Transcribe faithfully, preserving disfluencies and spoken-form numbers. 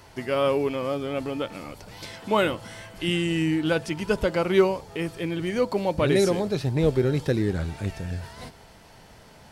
De cada uno, ¿no? Una pregunta. No, no está. Bueno, y la chiquita hasta Carrió, en el video, ¿cómo aparece? El Negro Montes es neoperonista liberal. Ahí está.